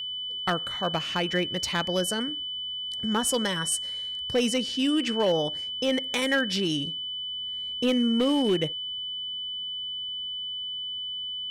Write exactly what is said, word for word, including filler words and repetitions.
our carbohydrate metabolism. Muscle mass plays a huge role in energy, in mood,